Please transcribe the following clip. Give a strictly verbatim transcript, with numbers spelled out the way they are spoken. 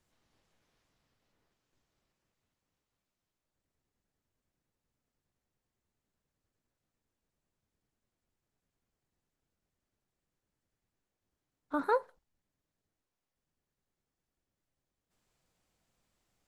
اها.